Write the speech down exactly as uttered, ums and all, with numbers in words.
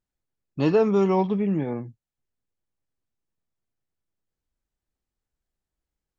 Neden böyle oldu bilmiyorum.